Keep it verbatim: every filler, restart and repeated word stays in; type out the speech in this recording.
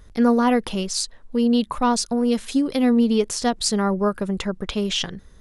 In the latter case, we need cross only a few intermediate steps in our work of interpretation.